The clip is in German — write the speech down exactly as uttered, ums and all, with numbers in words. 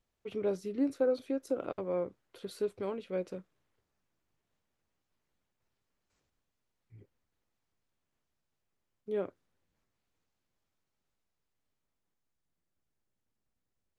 Ich in Brasilien zwanzig vierzehn, aber das hilft mir auch nicht weiter. Ja.